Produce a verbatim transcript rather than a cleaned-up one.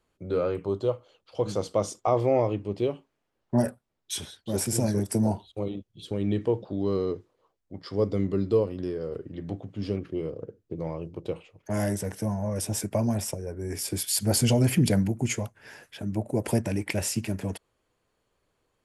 de Harry Potter. Je crois que ça se passe avant Harry Potter. Ouais, ouais, Sauf c'est qu'ils ça, sont, exactement. ils sont, à ils sont à une époque où, euh, où tu vois, Dumbledore, il est, euh, il est beaucoup plus jeune que, euh, que dans Harry Potter, tu vois. Ouais, exactement. Ouais, ça, c'est pas mal, ça. Il y avait ce, ce- bah, ce genre de film, j'aime beaucoup, tu vois. J'aime beaucoup. Après, t'as les classiques un peu.